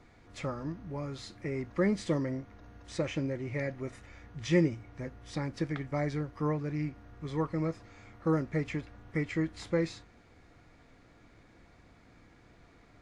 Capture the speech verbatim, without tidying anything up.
term was a brainstorming session that he had with Ginny, that scientific advisor girl that he was working with, her and Patriot, Patriot Space.